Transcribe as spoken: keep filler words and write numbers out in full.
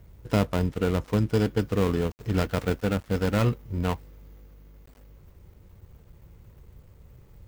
etapa entre la fuente de petróleos y la carretera federal no.